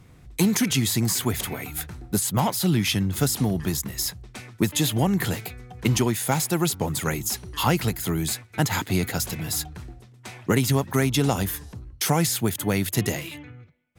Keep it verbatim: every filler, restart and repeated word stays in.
Introducing SwiftWave, the smart solution for small business. With just one click, enjoy faster response rates, high click-throughs, and happier customers. Ready to upgrade your life? Try SwiftWave today.